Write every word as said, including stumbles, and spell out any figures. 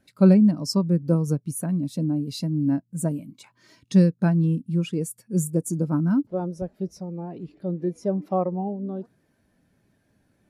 kolejne osoby do zapisania się na jesienne zajęcia. Czy Pani już jest zdecydowana? Byłam zachwycona ich kondycją, formą. No